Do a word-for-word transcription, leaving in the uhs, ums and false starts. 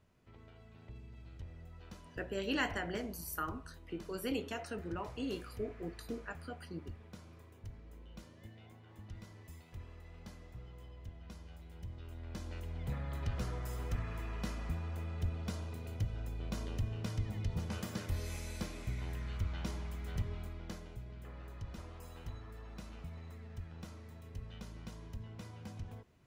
Repérez la tablette du centre, puis posez les quatre boulons et écrous au trou approprié.